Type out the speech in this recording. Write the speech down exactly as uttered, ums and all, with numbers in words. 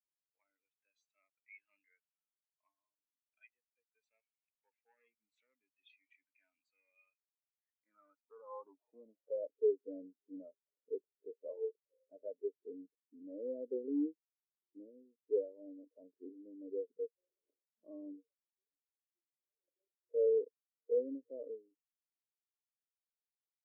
wireless desktop eight hundred. Um, I did pick this up before I even started this YouTube account, so, uh, you know, it's pretty old. It's pretty fat, because, um, you know, it's just old. I've had this since May, I believe. May? Yeah, around that time, May, my birthday. Um, so, what we're going to start is